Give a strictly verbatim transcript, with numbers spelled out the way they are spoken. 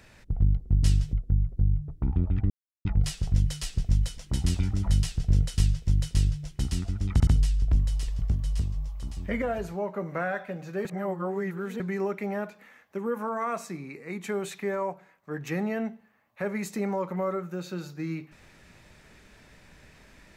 Hey guys, welcome back. In today's video, we're going to be looking at the Rivarossi H O scale Virginian heavy steam locomotive. This is the